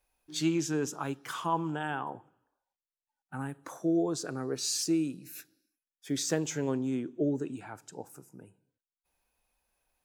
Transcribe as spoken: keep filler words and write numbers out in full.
Jesus, I come now and I pause and I receive through centering on you all that you have to offer for me.